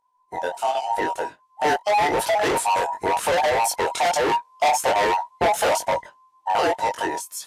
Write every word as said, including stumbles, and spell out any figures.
Filter. Facebook, Facebook, Instagram, Facebook, iPod-Posts.